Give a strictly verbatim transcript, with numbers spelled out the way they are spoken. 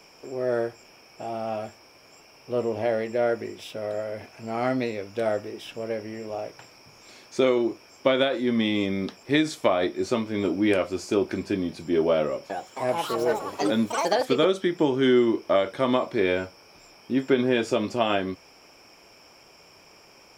were uh, little hairy derbies, or an army of derbies, whatever you like. So by that you mean his fight is something that we have to still continue to be aware of. Yeah, absolutely. And for those, for those people who uh, come up here, you've been here some time.